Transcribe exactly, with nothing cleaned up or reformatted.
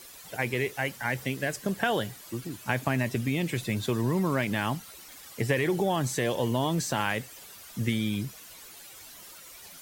I get it. I, I think that's compelling. Mm-hmm. I find that to be interesting. So the rumor right now is that it'll go on sale alongside the